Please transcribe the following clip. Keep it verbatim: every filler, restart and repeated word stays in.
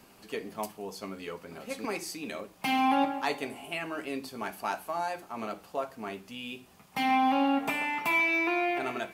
Getting comfortable with some of the open notes. Pick my C note. I can hammer into my flat five. I'm going to pluck my D. And I'm going to